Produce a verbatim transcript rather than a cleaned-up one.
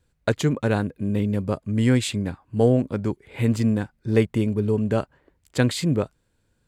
ꯑꯆꯨꯝ ꯑꯔꯥꯟ ꯅꯩꯅꯕ ꯃꯤꯑꯣꯏꯁꯤꯡꯅ ꯃꯑꯣꯡ ꯑꯗꯨ ꯍꯦꯟꯖꯤꯟꯅ ꯂꯩꯇꯦꯡꯕꯂꯣꯝꯗ ꯆꯪꯁꯤꯟꯕ